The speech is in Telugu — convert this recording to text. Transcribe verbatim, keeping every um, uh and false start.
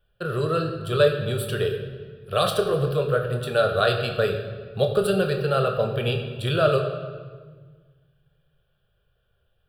రూరల్ జులై న్యూస్ టుడే రాష్ట్ర ప్రభుత్వం ప్రకటించిన రాయితీపై మొక్కజొన్న విత్తనాల పంపిణీ జిల్లాలో